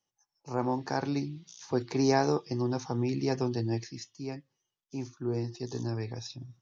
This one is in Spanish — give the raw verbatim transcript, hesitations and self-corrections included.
Ramón Carlín fue criado en una familia donde no existían influencias de navegación.